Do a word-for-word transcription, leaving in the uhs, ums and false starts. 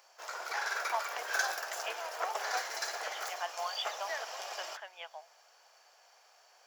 En président et est généralement un chef d'entreprise de premier rang.